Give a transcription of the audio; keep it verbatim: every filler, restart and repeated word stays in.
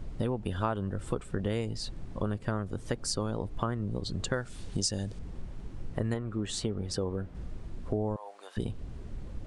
They will be hot underfoot for days, on account of the thick soil of pine needles and turf, he said, and then grew serious over poor old Guffey.